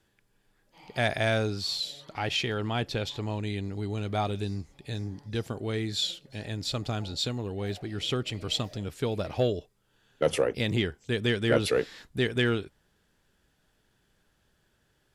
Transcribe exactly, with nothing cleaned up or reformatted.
As I share in my testimony, and we went about it in, in different ways and sometimes in similar ways, but you're searching for something to fill that hole. That's right. In here. There, there, there's, That's right. There, there,